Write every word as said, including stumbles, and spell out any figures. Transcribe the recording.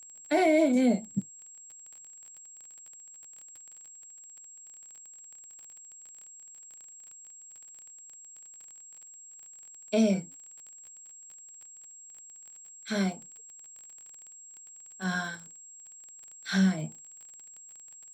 ええええええええ、はい。ああ、はい。